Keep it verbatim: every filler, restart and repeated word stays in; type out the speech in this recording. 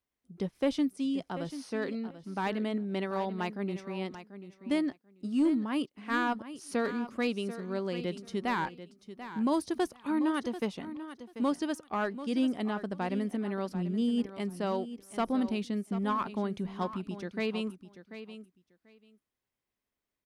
deficiency, deficiency of a certain of a vitamin, certain mineral, vitamin, micronutrient, micronutrient, then you then might have you might certain have cravings certain related, cravings to, that. related to that. Most of us are, not deficient. are not deficient. Most of us are Most getting us enough are of the vitamins and minerals we need, and, and so need, supplementation's and so not going to help you beat your cravings.